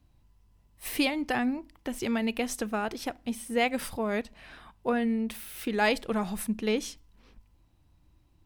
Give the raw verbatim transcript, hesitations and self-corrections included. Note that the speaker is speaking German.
Vielen Dank, dass ihr meine Gäste wart. Ich habe mich sehr gefreut und vielleicht oder hoffentlich